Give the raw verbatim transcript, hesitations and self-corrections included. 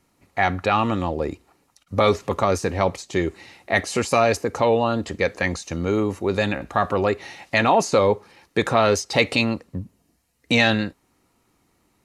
abdominally, both because it helps to exercise the colon, to get things to move within it properly, and also because taking in